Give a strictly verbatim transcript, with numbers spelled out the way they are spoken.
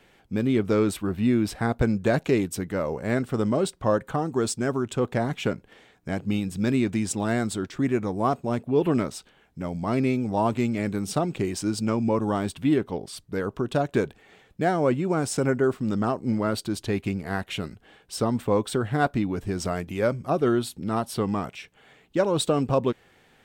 Many of those reviews happened decades ago, and for the most part, Congress never took action. That means many of these lands are treated a lot like wilderness. No mining, logging, and in some cases, no motorized vehicles. They're protected. Now, a U S senator from the Mountain West is taking action. Some folks are happy with his idea, others not so much. Yellowstone Public